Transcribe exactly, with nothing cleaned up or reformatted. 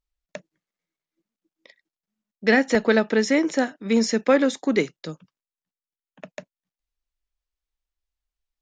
Grazie a quella presenza vinse poi lo scudetto.